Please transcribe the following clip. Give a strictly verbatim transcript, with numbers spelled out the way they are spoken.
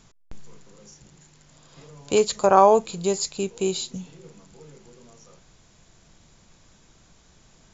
петь караоке детские песни